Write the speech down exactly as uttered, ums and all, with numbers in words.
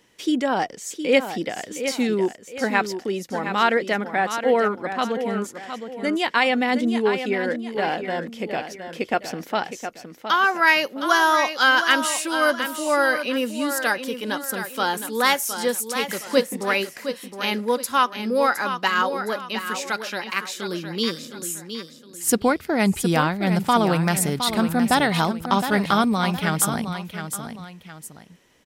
he does, he if does, he does, if to he does, perhaps to please more perhaps moderate please Democrats, more moderate or, Democrats Republicans, or Republicans, then yeah, I imagine then, yeah, you will hear, you uh, hear them kick up, uh, kick up some fuss. Kick up some fuss. All right, well, uh, well I'm sure uh, before I'm sure any of you start kicking up some fuss, let's just take a quick break, and we'll talk more about what infrastructure actually means. Support for N P R and the following message come from BetterHelp, offering online counseling.